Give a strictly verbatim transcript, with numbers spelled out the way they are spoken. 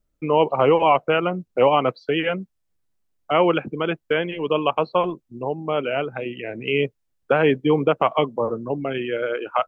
ان هو هيقع فعلا، هيقع نفسيا. او الاحتمال الثاني وده اللي حصل، ان هم العيال هي يعني ايه، ده هيديهم دفع اكبر ان هم ي- يحققوا